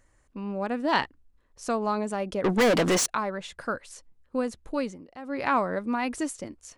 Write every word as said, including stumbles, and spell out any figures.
What of that? So long as I get rid of this Irish curse, who has poisoned every hour of my existence.